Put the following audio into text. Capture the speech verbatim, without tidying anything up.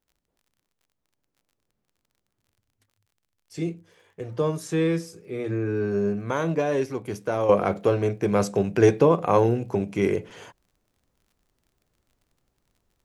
Sí, entonces el manga es lo que está actualmente más completo, aún con que